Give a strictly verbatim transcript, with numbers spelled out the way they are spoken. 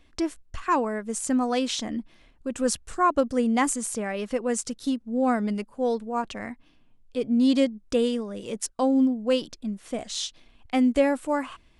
power of assimilation, which was probably necessary if it was to keep warm in the cold water. It needed daily its own weight in fish, and therefore